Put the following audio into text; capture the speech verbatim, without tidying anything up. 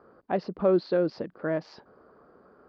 "I suppose so," said Chris.